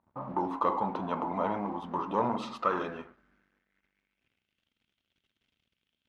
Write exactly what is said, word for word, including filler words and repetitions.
был в каком-то необыкновенно возбужденном состоянии.